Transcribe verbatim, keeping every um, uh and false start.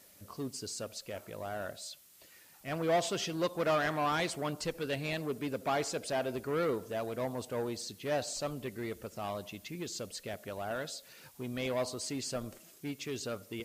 includes the subscapularis. And we also should look with our M R Is. One tip of the hand would be the biceps out of the groove. That would almost always suggest some degree of pathology to your subscapularis. We may also see some features of the